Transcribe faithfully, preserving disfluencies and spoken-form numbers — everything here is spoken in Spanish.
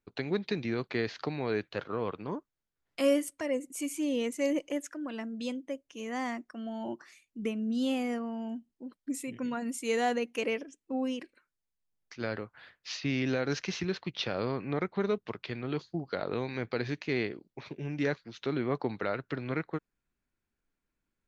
Tengo entendido que es como de terror, ¿no? Es parec- sí, sí, ese es como el ambiente que da, como de miedo, sí, como Ujú. ansiedad de querer huir. Claro, sí, la verdad es que sí lo he escuchado, no recuerdo por qué no lo he jugado, me parece que un día justo lo iba a comprar, pero no recuerdo